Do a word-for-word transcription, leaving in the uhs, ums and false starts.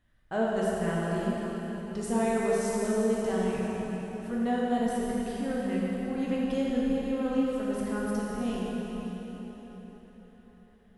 Of this malady, Desire was slowly dying, for no medicine could cure him or even give him any relief from his constant pain.